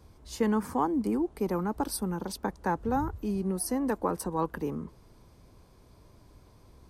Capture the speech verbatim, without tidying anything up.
Xenofont diu que era una persona respectable i innocent de qualsevol crim.